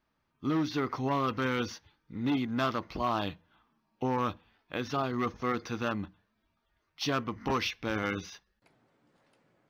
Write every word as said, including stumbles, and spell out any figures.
Loser koala bears need not apply, or, as I refer to them, Jeb Bush bears.